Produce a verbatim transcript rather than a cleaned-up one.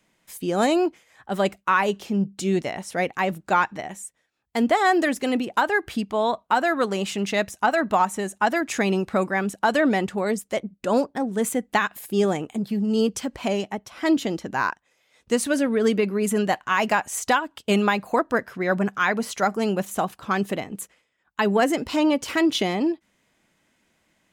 feeling of like, I can do this, right? I've got this. And then there's going to be other people, other relationships, other bosses, other training programs, other mentors that don't elicit that feeling. And you need to pay attention to that. This was a really big reason that I got stuck in my corporate career when I was struggling with self-confidence. I wasn't paying attention